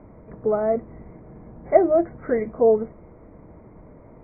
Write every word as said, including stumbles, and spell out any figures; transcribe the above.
blood. It looks pretty cool.